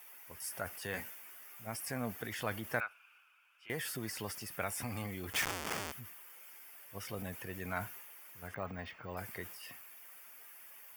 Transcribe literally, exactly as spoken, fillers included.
v podstate na scénu prišla gitara tiež v súvislosti s pracovným výučbou v poslednej triede na základnej škole, keď